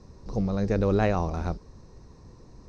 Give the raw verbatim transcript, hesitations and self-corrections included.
ผมกำลังจะโดนไล่ออกแล้วครับ